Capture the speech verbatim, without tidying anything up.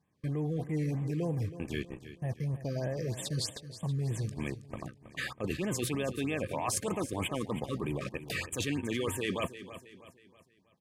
लोगों के दिलों में। जी जी I think it's just amazing. और देखिए ना, सबसे बड़ी बात तो ये है, ऑस्कर तक पहुंचना मतलब बहुत बड़ी बात है। सचिन, मेरी ओर से एक बार